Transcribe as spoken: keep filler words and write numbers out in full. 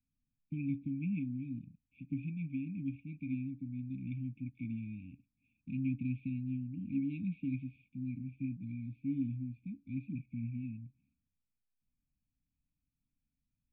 Y después mes igual. Si tú vienes bien, imagínate que yo comiendo el mismo porquería año tras año, ¿no? Y vienes y haces tu receta y así, les gusta, ahí sí les caes bien.